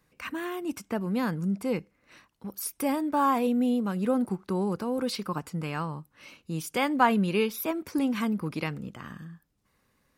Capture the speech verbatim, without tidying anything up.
가만히 듣다 보면 문득 Stand by me 막 이런 곡도 떠오르실 것 같은데요. 이 Stand by me를 샘플링한 곡이랍니다.